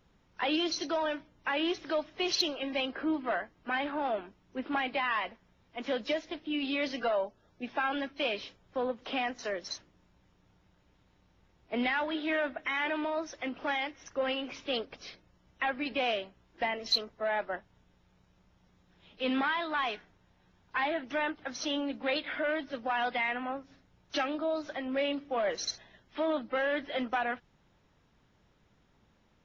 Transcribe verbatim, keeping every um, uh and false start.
I used to go in, I used to go fishing in Vancouver, my home, with my dad, until just a few years ago we found the fish full of cancers. And now we hear of animals and plants going extinct every day, vanishing forever. In my life, I have dreamt of seeing the great herds of wild animals, jungles and rainforests full of birds and butterflies.